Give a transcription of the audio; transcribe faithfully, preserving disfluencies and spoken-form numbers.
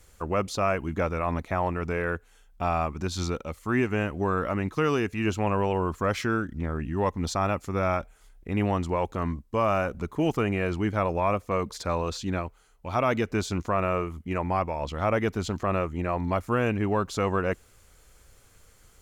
our website. We've got that on the calendar there. Uh, but this is a, a free event where, I mean, clearly if you just want a real refresher, you know, you're welcome to sign up for that. Anyone's welcome. But the cool thing is we've had a lot of folks tell us, you know, well, how do I get this in front of, you know, my boss, or how do I get this in front of, you know, my friend who works over at